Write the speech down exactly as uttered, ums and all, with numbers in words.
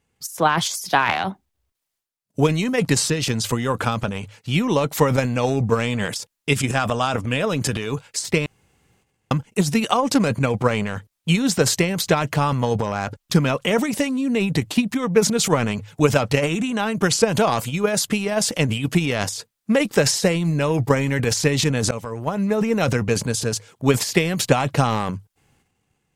slash style. When you make decisions for your company, you look for the no-brainers. If you have a lot of mailing to do, Stamps is the ultimate no-brainer. Use the Stamps dot com mobile app to mail everything you need to keep your business running with up to eighty-nine percent off U S P S and U P S. Make the same no-brainer decision as over one million other businesses with Stamps dot com.